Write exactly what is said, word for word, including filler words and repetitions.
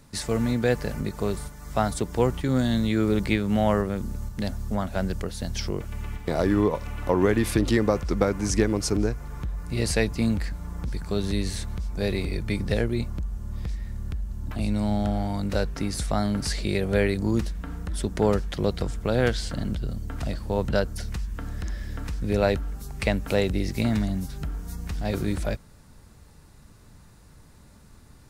It's for me better because fans support you and you will give more than one hundred percent sure. Are you already thinking about about this game on Sunday? Yes, I think, because it's very big derby. I know that these fans here very good, support a lot of players, and uh, I hope that will I can play this game, and I if I